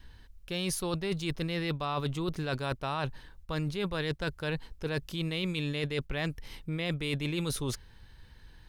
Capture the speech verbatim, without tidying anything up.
केईं सौदे जित्तने दे बावजूद लगातार पं'जें ब'रें तक्कर तरक्की नेईं मिलने दे परैंत्त में बेदिली मसूस कीती।